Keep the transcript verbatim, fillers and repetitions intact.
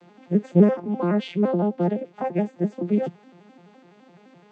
It's not marshmallow, but it, I guess this will be